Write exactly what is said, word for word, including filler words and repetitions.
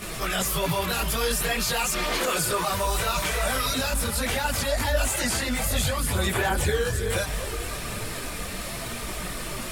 Moja swoboda to jest ten czas, to jest nowa moda. Na co czekacie? Elastycznie mi coś ostro i bracie.